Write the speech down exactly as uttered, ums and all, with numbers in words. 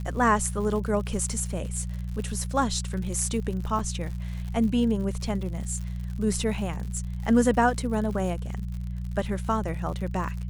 At last the little girl kissed his face, which was flushed from his stooping posture, and beaming with tenderness, loosed her hands, and was about to run away again, but her father held her back.